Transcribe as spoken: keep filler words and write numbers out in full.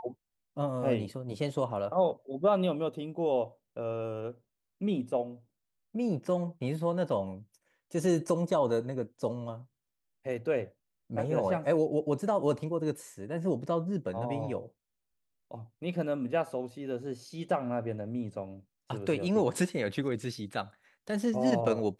嗯，你哎，说，你先说好了。然后我不知道你有没有听过呃密宗。密宗，你是说那种就是宗教的那个宗吗？哎，对，那没有哎、哎，个像我我我知道我有听过这个词，但是我不知道日本那边哦有哦，你可能比较熟悉的是西藏那边的密宗，啊。是不是对，因为我有听过？之前有去过一次西藏，但是日本我哦